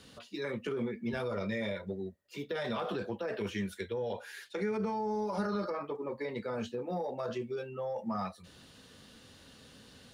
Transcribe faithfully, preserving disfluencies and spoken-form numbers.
ちょっと見ながらね、僕聞きたいの、後で答えてほしいんですけど、先ほど原田監督の件に関しても、まあ、自分の、まあ、その